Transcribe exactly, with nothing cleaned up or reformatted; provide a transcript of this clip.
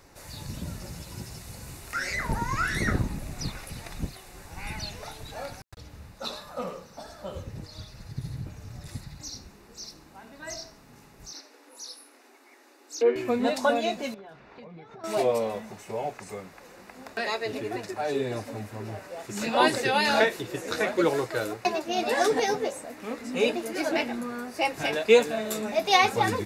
Le premier, le premier était bien. Faut, ouais. faut que ce soit ample quand même. Ouais. Allez, enfin, enfin, c'est vrai, c'est vrai. Très, il fait très couleur locale.